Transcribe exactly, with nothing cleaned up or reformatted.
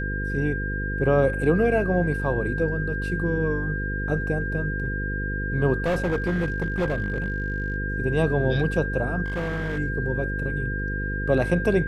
Sí, pero el uno era como mi favorito cuando chico, antes, antes, antes. Me gustaba esa cuestión del templo de Pandora, que tenía como ¿Ya? muchas trampas y como backtracking. Pero a la gente le